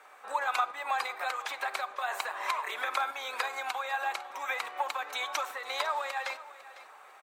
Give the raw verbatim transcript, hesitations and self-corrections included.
Bura mapima ni karuchita kapasa. Remember me nganye mboya la tuve ni poverty chose ni yawe yale.